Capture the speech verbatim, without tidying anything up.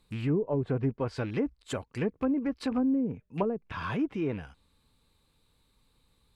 यो औषधि पसलले चकलेट पनि बेच्छ भन्ने मलाई थाहै थिएन।